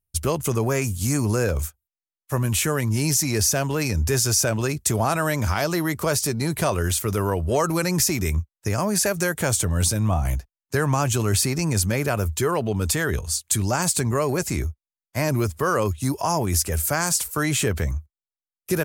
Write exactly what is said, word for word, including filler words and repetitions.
is built for the way you live. From ensuring easy assembly and disassembly to honoring highly requested new colors for their award-winning seating, they always have their customers in mind. Their modular seating is made out of durable materials to last and grow with you. And with Burrow, you always get fast, free shipping. Get